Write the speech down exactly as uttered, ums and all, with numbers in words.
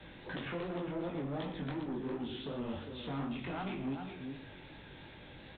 control whatever you want to do with those uh, sounds. You can only